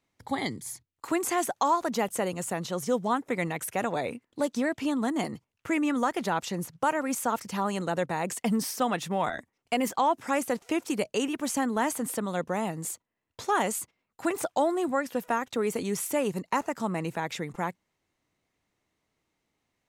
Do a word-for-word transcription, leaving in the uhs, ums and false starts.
Quince. Quince has all the jet-setting essentials you'll want for your next getaway, like European linen, premium luggage options, buttery soft Italian leather bags, and so much more. And is all priced at fifty to eighty percent less than similar brands. Plus, Quince only works with factories that use safe and ethical manufacturing practices.